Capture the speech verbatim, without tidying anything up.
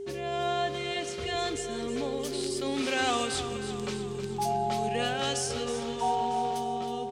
Descansamos, sombra oscura.